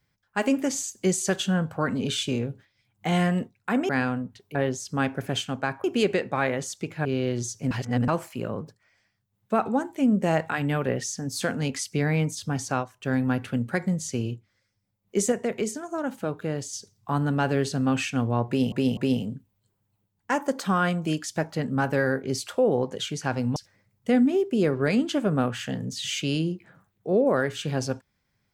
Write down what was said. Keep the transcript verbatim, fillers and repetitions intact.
I think this is such an important issue. And I may around as my professional background, be a bit biased because it is in the health field. But one thing that I noticed and certainly experienced myself during my twin pregnancy is that there isn't a lot of focus on the mother's emotional well-being. Being, being. At the time the expectant mother is told that she's having, there may be a range of emotions she, or if she has a